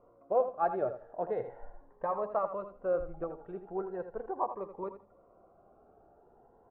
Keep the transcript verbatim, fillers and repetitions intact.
Pop, adios. Ok, cam ăsta a fost videoclipul, sper că v-a plăcut.